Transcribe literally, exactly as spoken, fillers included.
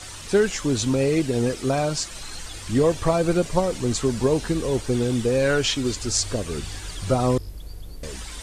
Search was made, and at last your private apartments were broken open, and there she was discovered, bound